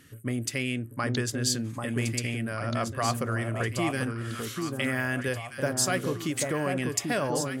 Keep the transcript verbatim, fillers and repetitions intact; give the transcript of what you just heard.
maintain my business and, and maintain a, a profit or even break even. And that cycle keeps going until